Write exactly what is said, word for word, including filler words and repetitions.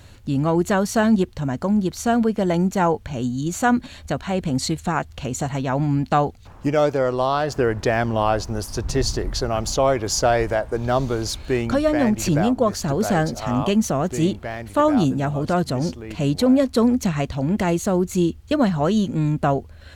而澳洲商業同埋工業商會嘅領袖皮爾森就批評說法其實係有誤導。You know, there are lies, there are damn lies in the statistics, and I'm sorry to say that the numbers being 佢引用前英國首相曾經所指，謊言有好多種，其中一種就係統計數字，因為可以誤導。